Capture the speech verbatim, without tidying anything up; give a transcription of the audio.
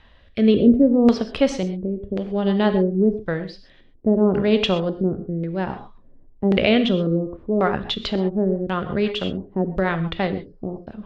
In the intervals of kissing, they told one another in whispers that Aunt Rachel was not very well, and Angela woke Flora to tell her that Aunt Rachel had brown tights also.